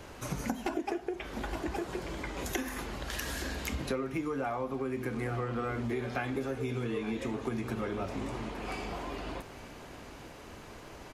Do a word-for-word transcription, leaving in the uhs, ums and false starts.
चलो ठीक हो जाएगा, वो तो कोई दिक्कत नहीं है, थोड़ा थोड़ा टाइम के साथ हील हो जाएगी चोट, कोई दिक्कत वाली बात नहीं है।